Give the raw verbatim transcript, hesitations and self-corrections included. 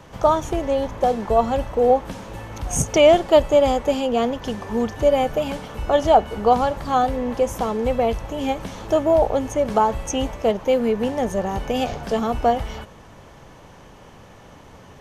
काफ़ी देर तक गौहर को स्टेयर करते रहते हैं, यानी कि घूरते रहते हैं। और जब गौहर खान उनके सामने बैठती हैं तो वो उनसे बातचीत करते हुए भी नज़र आते हैं, जहाँ पर